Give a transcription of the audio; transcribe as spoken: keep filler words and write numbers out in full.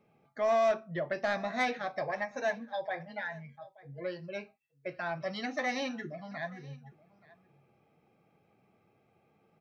ก็เดี๋ยวไปตามมาให้ครับแต่ว่านักแสดงเพิ่งเอาไปไม่นานนี่ครับผมก็เลยไม่ได้ไปตามตอนนี้นักแสดงยังอยู่ในห้องน้ำอยู่